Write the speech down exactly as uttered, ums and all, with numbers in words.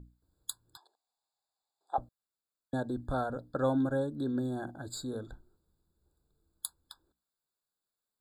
Nyadipar romre gi mia achiel.